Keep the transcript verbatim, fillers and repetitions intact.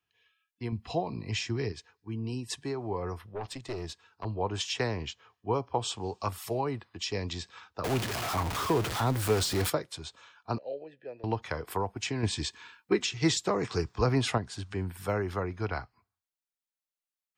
The important issue is we need to be aware of what it is and what has changed. Where possible, avoid the changes that would and could adversely affect us, and always be on the lookout for opportunities, which historically Blevins Franks has been very, very good at.